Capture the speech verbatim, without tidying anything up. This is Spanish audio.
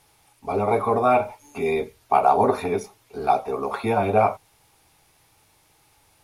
Vale recordar que, para Borges, la teología era